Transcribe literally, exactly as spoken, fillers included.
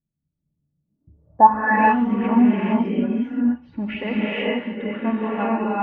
Par son chef, plutôt favorable